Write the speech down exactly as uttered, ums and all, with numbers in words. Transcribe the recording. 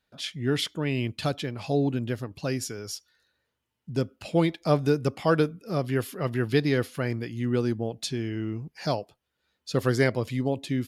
your screen, touch and hold in different places, the point of the, the part of, of your, of your video frame that you really want to help. So for example, if you want to